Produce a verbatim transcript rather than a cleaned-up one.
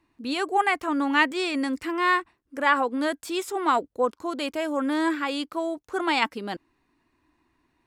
बेयो गनायथाव नङा दि नोंथाङा ग्राहकनो थि समाव क'डखौ दैथायहरनो हायैखौ फोरमायाखैमोन।